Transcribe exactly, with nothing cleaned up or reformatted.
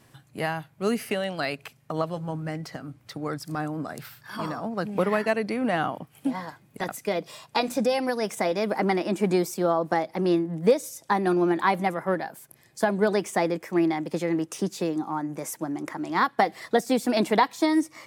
Yeah, really feeling like a level of momentum towards my own life, you know? Like, yeah. what do I got to do now? Yeah, that's yeah. good. And today I'm really excited. I'm going to introduce you all, but I mean, this unknown woman I've never heard of. So I'm really excited, Karina, because you're going to be teaching on this woman coming up. But let's do some introductions.